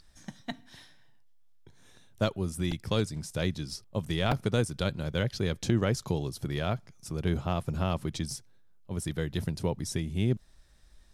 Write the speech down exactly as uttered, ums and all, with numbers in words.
That was the closing stages of the Arc. For those that don't know, they actually have two race callers for the Arc. So they do half and half, which is obviously very different to what we see here.